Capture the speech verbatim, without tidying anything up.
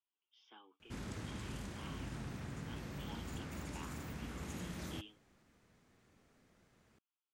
Sau cái